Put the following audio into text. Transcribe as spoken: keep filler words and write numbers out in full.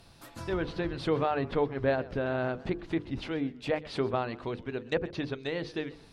There was Stephen Silvani talking about uh, pick fifty-three, Jack Silvani. Of course, a bit of nepotism there, Stephen.